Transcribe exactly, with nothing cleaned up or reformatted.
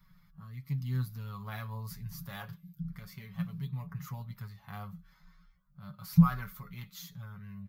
Uh, you could use the levels instead, because here you have a bit more control because you have uh, a slider for each um,